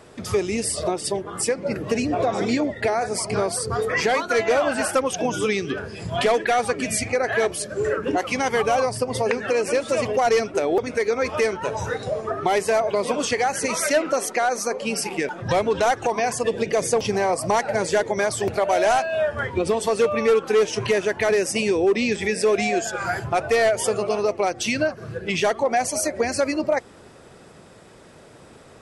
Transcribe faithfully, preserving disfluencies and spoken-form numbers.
Muito feliz, nós são cento e trinta mil casas que nós já entregamos e estamos construindo, que é o caso aqui de Siqueira Campos. Aqui, na verdade, nós estamos fazendo trezentas e quarenta, ou entregando oitenta, mas uh, nós vamos chegar a seiscentas casas aqui em Siqueira. Vai mudar, começa a duplicação, né? As máquinas já começam a trabalhar. Nós vamos fazer o primeiro trecho, que é Jacarezinho, Ourinhos, Divisa Ourinhos, até Santo Antônio da Platina, e já começa a sequência vindo para cá.